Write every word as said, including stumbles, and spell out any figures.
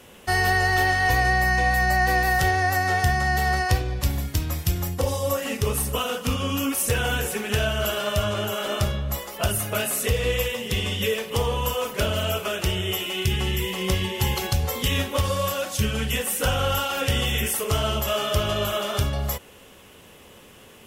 Слава